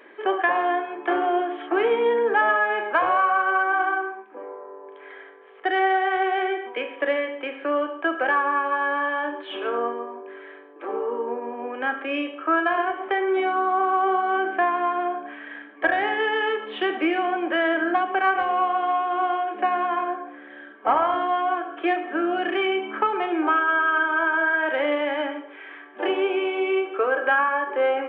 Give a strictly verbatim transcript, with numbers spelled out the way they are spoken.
Så cantos will I va, stretti, stretti sotto braccio, d'una piccola segnosa, trecce bionde, labbra rosa, occhi azzurri come il mare, ricordate